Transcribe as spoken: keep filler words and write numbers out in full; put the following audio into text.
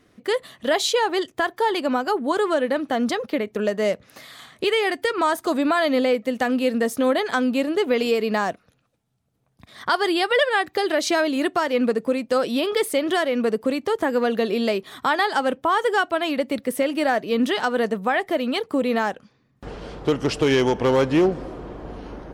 ரஷ்யாவில் தற்காலிகமாக ஒரு வருடம் தஞ்சம் கிடைத்துள்ளது. இதையடுத்து மாஸ்கோ விமான நிலையத்தில் தங்கியிருந்த ஸ்னோடன் அங்கிருந்து வெளியேறினார். அவர் எவ்வளவு நாட்கள் ரஷ்யாவில் இருப்பார் என்பது குறித்தோ எங்கு சென்றார் என்பது குறித்தோ தகவல்கள் இல்லை. ஆனால் அவர் பாதுகாப்பான இடத்திற்கு செல்கிறார் என்று அவரது வழக்கறிஞர் கூறினார்.